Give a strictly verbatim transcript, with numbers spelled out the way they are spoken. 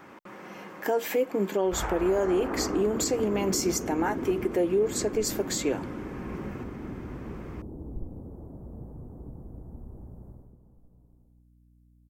Cal fer controls periòdics i un seguiment sistemàtic de llur satisfacció.